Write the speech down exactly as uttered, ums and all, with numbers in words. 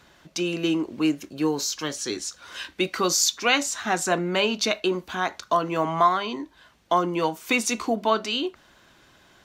dealing with your stresses, because stress has a major impact on your mind, on your physical body.